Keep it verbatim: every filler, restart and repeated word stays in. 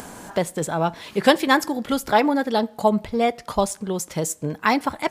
Bestes, aber ihr könnt Finanzguru Plus drei Monate lang komplett kostenlos testen. Einfach App